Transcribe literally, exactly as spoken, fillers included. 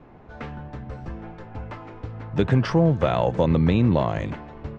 The control valve on the main line